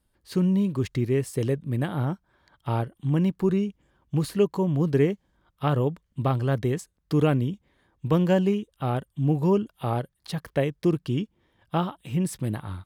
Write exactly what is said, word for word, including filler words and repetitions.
ᱥᱩᱱᱱᱤ ᱜᱩᱥᱴᱤᱨᱮ ᱥᱮᱞᱮᱫ ᱢᱮᱱᱟᱜᱼᱟ ᱟᱨ ᱢᱚᱱᱤᱯᱩᱨᱤ ᱢᱩᱥᱞᱟᱹ ᱠᱚ ᱢᱩᱫᱽᱨᱮ ᱟᱨᱚᱵ, ᱵᱟᱝᱞᱟᱫᱮᱥ, ᱛᱩᱨᱟᱱᱤ, ᱵᱟᱝᱟᱞᱤ ᱟᱨ ᱢᱩᱜᱷᱚᱞ ᱟᱨ ᱪᱟᱜᱷᱛᱟᱭ ᱛᱩᱨᱠᱤ ᱟᱜ ᱦᱤᱸᱥ ᱢᱮᱱᱟᱜᱼᱟ ᱾